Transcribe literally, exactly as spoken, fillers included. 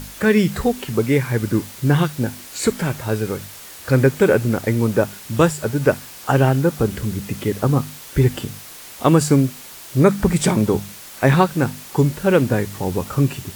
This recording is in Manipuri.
ꯀꯔꯤ ꯊꯣꯛꯈꯤꯕꯒꯦ ꯍꯥꯏꯕꯗꯨ ꯅꯍꯥꯛꯅ ꯁꯨꯛꯊꯥ ꯊꯥꯖꯔꯣꯏ꯫ ꯀꯟꯗꯛꯇꯔ ꯑꯗꯨꯅ ꯑꯩꯉꯣꯟꯗ ꯕꯁ ꯑꯗꯨꯗ ꯑꯔꯥꯟꯕ ꯄꯟꯊꯨꯡꯒꯤ ꯇꯤꯀꯦꯠ ꯑꯃ ꯄꯤꯔꯛꯈꯤ ꯑꯃꯁꯨꯡ ꯉꯛꯄꯒꯤ ꯆꯥꯡꯗꯣ ꯑꯩꯍꯥꯛꯅ ꯀꯨꯝꯊꯔꯝꯗꯥꯏ ꯐꯥꯎꯕ ꯈꯪꯈꯤꯗꯦ꯫